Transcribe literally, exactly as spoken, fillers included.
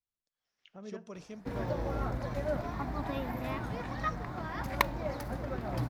Ah, Yo, por ejemplo,